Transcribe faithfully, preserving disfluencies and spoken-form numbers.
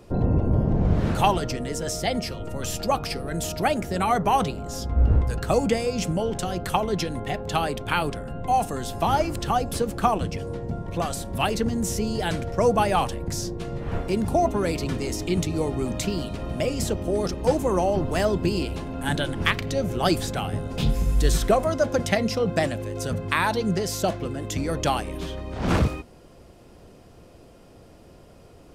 Collagen is essential for structure and strength in our bodies. The Codage Multi-Collagen Peptide Powder offers five types of collagen, plus vitamin C and probiotics. Incorporating this into your routine may support overall well-being and an active lifestyle. Discover the potential benefits of adding this supplement to your diet.